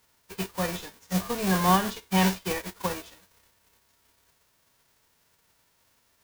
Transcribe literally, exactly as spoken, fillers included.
equations, including the Monge-Ampere equation.